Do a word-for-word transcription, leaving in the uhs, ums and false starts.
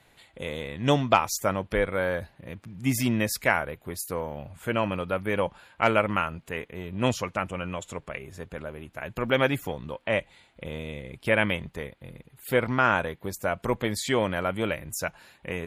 eh, non bastano per eh, disinnescare questo fenomeno davvero allarmante, eh, non soltanto nel nostro paese, per la verità. Il problema di fondo è eh, chiaramente eh, fermare questa propensione alla violenza, eh,